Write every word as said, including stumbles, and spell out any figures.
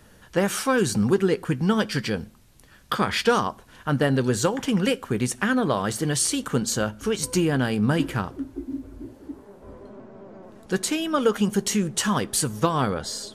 They're frozen with liquid nitrogen, crushed up, and then the resulting liquid is analysed in a sequencer for its D N A makeup. The team are looking for two types of virus.